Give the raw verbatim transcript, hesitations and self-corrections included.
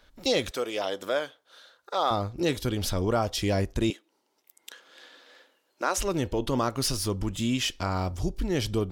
Niektorí aj dve a niektorým sa uráči aj tri. Následne potom, ako sa zobudíš a vhupneš do